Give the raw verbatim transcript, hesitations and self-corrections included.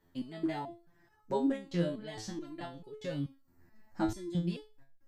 Năm đầu, bốn bên trường là sân vận động của trường. Học sinh cho biết